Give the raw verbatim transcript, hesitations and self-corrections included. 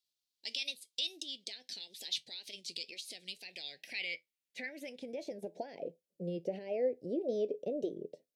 Again, it's Indeed.com slash profiting to get your seventy-five dollars credit. Terms and conditions apply. Need to hire? You need Indeed.